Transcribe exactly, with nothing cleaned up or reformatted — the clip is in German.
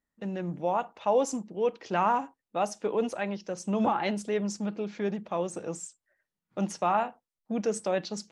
in dem Wort Pausenbrot klar, was für uns eigentlich das Nummer eins Lebensmittel für die Pause ist. Und zwar gutes deutsches